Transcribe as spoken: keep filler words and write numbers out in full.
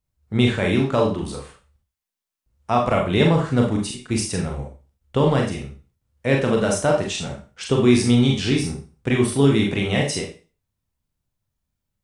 Михаил Колдузов. О проблемах на пути к истинному. Том один. Этого достаточно, чтобы изменить жизнь, при условии принятия